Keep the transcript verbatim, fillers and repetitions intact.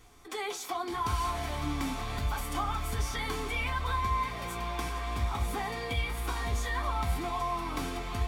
Dich von allem, was toxisch in dir brennt, auch wenn die falsche Hoffnung